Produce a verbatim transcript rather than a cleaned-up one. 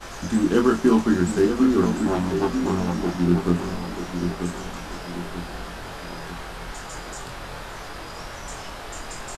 Do you ever feel for your safety or